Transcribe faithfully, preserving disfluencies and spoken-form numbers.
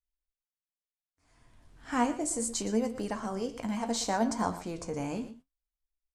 Hi, this is Julie with Beataholique, and I have a show and tell for you today.